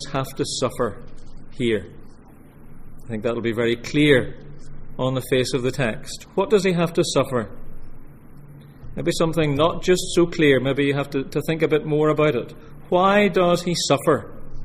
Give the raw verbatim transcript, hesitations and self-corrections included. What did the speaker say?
have to suffer here? I think that will be very clear on the face of the text. What does he have to suffer? Maybe something not just so clear. Maybe you have to, to think a bit more about it. Why does he suffer?